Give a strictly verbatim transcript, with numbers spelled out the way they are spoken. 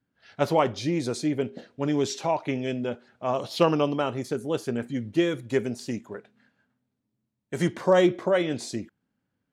That's why Jesus, even when he was talking in the uh, Sermon on the Mount, he says, listen, if you give, give in secret. If you pray, pray in secret.